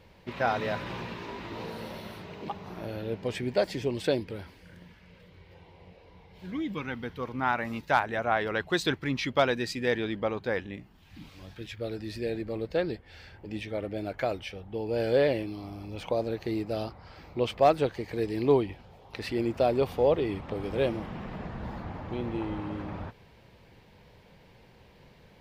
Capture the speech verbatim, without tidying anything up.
Italia. Ma eh, le possibilità ci sono sempre. Lui vorrebbe tornare in Italia, Raiola, e questo è il principale desiderio di Balotelli? Il principale desiderio di Balotelli è di giocare bene a calcio, dove è in una squadra che gli dà lo spazio e che crede in lui, che sia in Italia o fuori, poi vedremo. Quindi